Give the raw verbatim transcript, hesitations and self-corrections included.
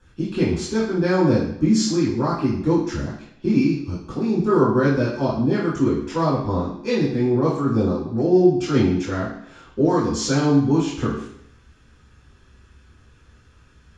He came stepping down that beastly rocky goat track, he, a clean thoroughbred that ought never to have trod upon anything rougher than a rolled train track or the sound bush turf.